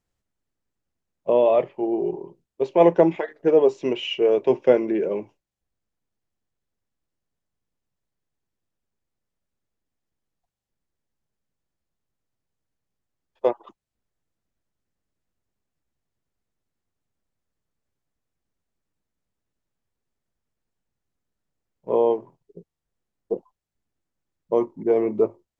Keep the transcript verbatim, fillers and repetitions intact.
اه عارفه، بسمع له كام حاجة كده بس مش توب فان ليه أوي. فاهم. اه. اه جامد ده.